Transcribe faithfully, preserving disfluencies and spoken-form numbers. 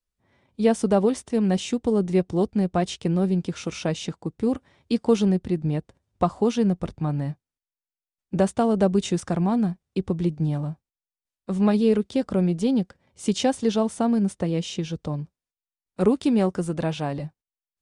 Я с удовольствием нащупала две плотные пачки новеньких шуршащих купюр и кожаный предмет, похожий на портмоне. Достала добычу из кармана и побледнела. В моей руке, кроме денег, сейчас лежал самый настоящий жетон. Руки мелко задрожали.